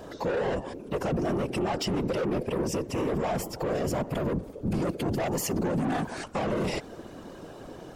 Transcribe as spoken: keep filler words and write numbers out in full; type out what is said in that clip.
ko, rekla bi na neki način i breme preuzeti vlast koja je zapravo bio tu dvadeset godina, ali